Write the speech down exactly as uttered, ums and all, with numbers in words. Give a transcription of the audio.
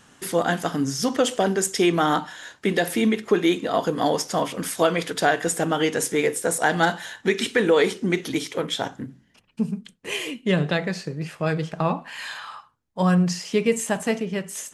Einfach ein super spannendes Thema. Bin da viel mit Kollegen auch im Austausch und freue mich total, Christa Marie, dass wir jetzt das einmal wirklich beleuchten mit Licht und Schatten. Ja, danke schön. Ich freue mich auch. Und hier geht es tatsächlich jetzt